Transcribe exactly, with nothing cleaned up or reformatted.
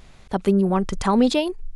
Something you want to tell me, Jane?